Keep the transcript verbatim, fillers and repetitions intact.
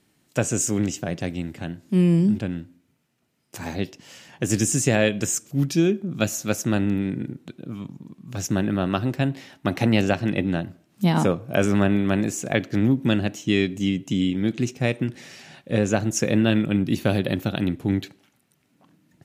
dass es so nicht weitergehen kann. Mhm. Und dann war halt, also das ist ja das Gute, was, was man, was man immer machen kann. Man kann ja Sachen ändern. Ja. So, also man, man ist alt genug, man hat hier die, die Möglichkeiten, äh, Sachen zu ändern. Und ich war halt einfach an dem Punkt,